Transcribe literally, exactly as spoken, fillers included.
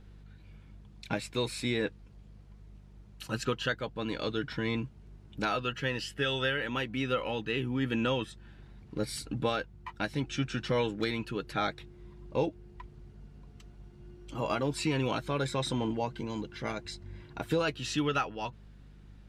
I still see it. Let's go check up on the other train. That other train is still there. It might be there all day. Who even knows? Let's. But I think Choo Choo Charles waiting to attack. Oh. Oh, I don't see anyone. I thought I saw someone walking on the tracks. I feel like you see where that walk.